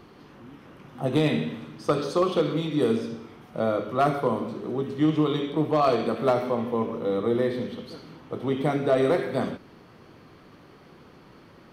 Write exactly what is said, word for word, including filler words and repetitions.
Again, such social medias uh, platforms would usually provide a platform for uh, relationships, but we can direct them.